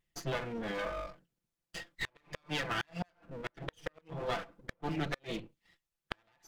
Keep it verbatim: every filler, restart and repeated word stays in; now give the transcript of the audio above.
اصلا معاها ما تبقاش فاهم هو ده كله ده ليه،